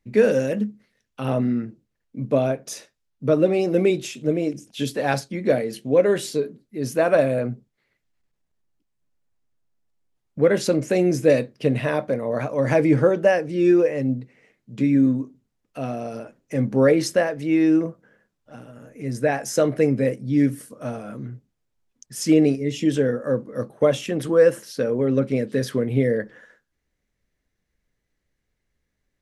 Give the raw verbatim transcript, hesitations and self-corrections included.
good. Um, but but let me let me let me just ask you guys, what are is that a what are some things that can happen, or or have you heard that view, and do you uh, embrace that view? Uh, is that something that you've um, seen any issues or, or, or questions with? So we're looking at this one here.